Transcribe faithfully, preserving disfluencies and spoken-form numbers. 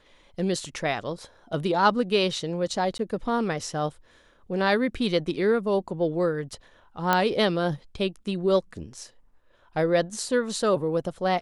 and Mister Traddles of the obligation which I took upon myself when I repeated the irrevocable words, "I, Emma, take thee Wilkins." I read the service over with a flat